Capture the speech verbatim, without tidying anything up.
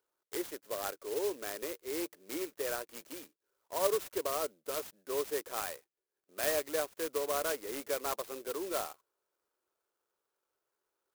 اس اتوار کو میں نے ایک میل تیراکی کی اور اس کے بعد دس ڈوسے کھائے۔ میں اگلے ہفتے دوبارہ یہی کرنا پسند کروں گا۔